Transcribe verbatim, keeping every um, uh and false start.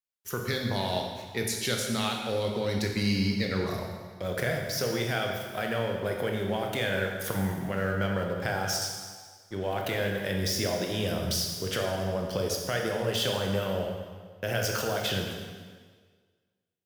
For pinball, it's just not all going to be in a row. Okay, so we have, I know, like when you walk in, from what I remember in the past, you walk in and you see all the E Ms, which are all in one place. Probably the only show I know that has a collection of